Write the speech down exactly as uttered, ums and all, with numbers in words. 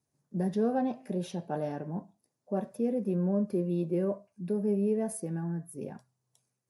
Da giovane cresce a Palermo, quartiere di Montevideo dove vive assieme a una zia.